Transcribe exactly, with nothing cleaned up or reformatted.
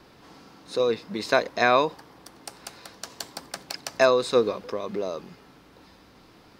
So if beside L, L also got problem.